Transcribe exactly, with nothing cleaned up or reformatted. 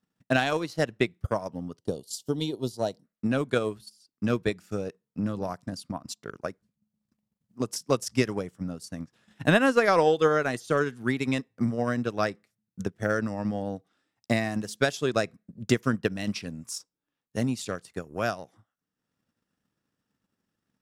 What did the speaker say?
And I always had a big problem with ghosts. For me, it was like no ghosts, no Bigfoot, no Loch Ness Monster. Like, let's let's get away from those things. And then as I got older and I started reading it more into like the paranormal and especially like different dimensions, then you start to go, well,